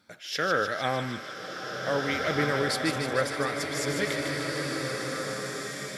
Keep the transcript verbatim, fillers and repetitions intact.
Sure. Um, are we I mean, are we speaking restaurant specific?